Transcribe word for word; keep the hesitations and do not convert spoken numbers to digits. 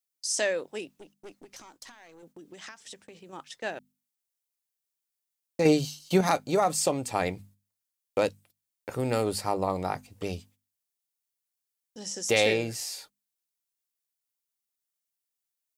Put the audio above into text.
So we, we, we, we can't tarry. We, we have to pretty much go. Hey, you have you have some time, but who knows how long that could be. This is days.